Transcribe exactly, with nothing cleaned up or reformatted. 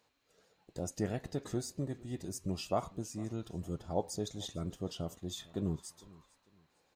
Das direkte Küstengebiet ist nur schwach besiedelt und wird hauptsächlich landwirtschaftlich genutzt.